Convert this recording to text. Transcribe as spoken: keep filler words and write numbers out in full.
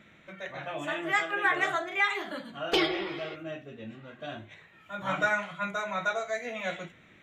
ಮಾತಾಡೋಕಾಗಿ ಹಿಂಗ